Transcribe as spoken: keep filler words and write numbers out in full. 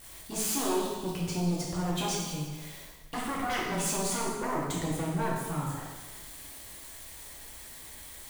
You see, he continued apologetically, every night may seem so odd to be their own father.